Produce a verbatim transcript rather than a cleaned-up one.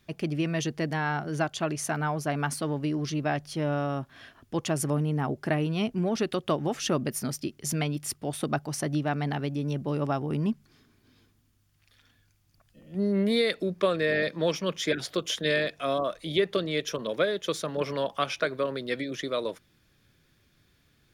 Keď vieme, že teda začali sa naozaj masovo využívať počas vojny na Ukrajine, môže toto vo všeobecnosti zmeniť spôsob, ako sa dívame na vedenie bojov a vojny? Nie úplne, možno čiastočne. Je to niečo nové, čo sa možno až tak veľmi nevyužívalo v